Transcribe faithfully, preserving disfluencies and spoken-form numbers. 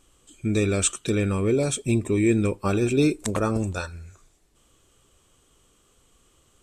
de las telenovelas, incluyendo a Leslie Grandin.